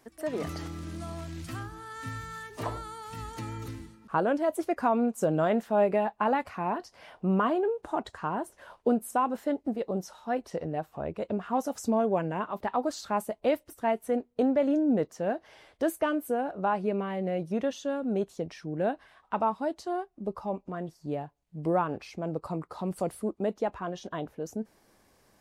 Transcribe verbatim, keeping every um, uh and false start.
Wird serviert. Hallo und herzlich willkommen zur neuen Folge à la carte, meinem Podcast. Und zwar befinden wir uns heute in der Folge im House of Small Wonder auf der Auguststraße elf bis dreizehn in Berlin-Mitte. Das Ganze war hier mal eine jüdische Mädchenschule, aber heute bekommt man hier Brunch. Man bekommt Comfort Food mit japanischen Einflüssen.